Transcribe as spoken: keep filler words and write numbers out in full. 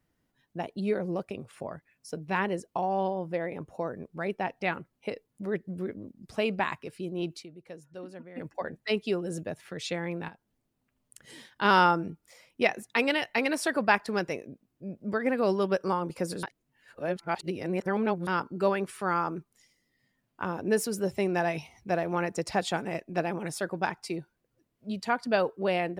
that you're looking for. So that is all very important. Write that down. Hit re, re, play back if you need to, because those are very important. Thank you, Elizabeth, for sharing that. Um, yes, I'm gonna I'm gonna circle back to one thing. We're gonna go a little bit long because there's and the going from. Uh, and this was the thing that I that I wanted to touch on it that I want to circle back to. You talked about when